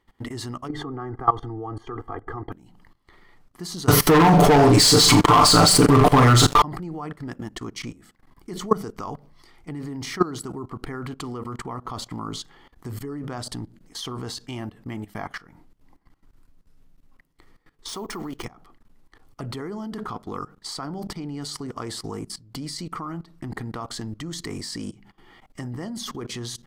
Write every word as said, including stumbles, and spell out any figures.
is an I S O nine thousand one certified company. This is a thorough quality system process that requires a company-wide commitment to achieve. It's worth it, though, and it ensures that we're prepared to deliver to our customers the very best in service and manufacturing. So to recap, a Dairyland decoupler simultaneously isolates D C current and conducts induced A C, and then switches